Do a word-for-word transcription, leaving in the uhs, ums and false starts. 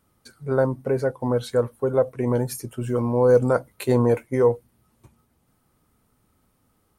La empresa comercial fue la primera institución moderna que emergió.